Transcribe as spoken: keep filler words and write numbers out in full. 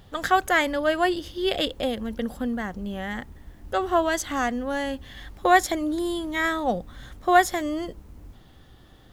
ต้องเข้าใจนะเว้ยว่าที่ไอเอกมันเป็นคนแบบเนี้ยก็เพราะว่าฉันเว้ยเพราะว่าฉันงี่เง่าเพราะว่าฉัน